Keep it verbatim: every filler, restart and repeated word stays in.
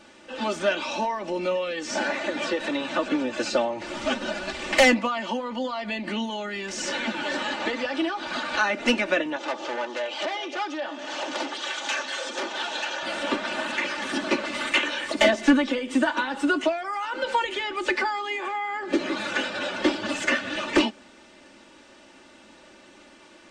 What was that horrible noise? Tiffany, help me with the song. And by horrible, I meant glorious. Baby, I can help? I think I've had enough help for one day. Hey, Toe Jam! S to the K to the I to the fur. I'm the funny kid with the curly hair.